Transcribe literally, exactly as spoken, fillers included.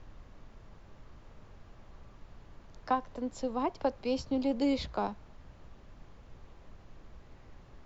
как танцевать под песню ледышка